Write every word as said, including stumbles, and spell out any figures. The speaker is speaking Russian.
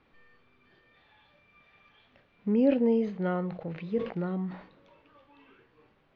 мир наизнанку вьетнам